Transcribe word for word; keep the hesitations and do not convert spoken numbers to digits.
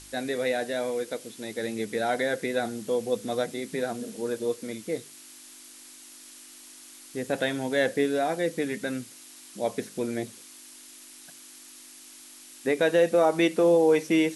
चंदे भाई आ जाओ, ऐसा कुछ नहीं करेंगे। फिर आ गया, फिर हम तो बहुत मज़ा किए, फिर हम पूरे दोस्त मिलके जैसा टाइम हो गया फिर आ गए, फिर रिटर्न वापस स्कूल में। देखा जाए तो अभी तो वैसी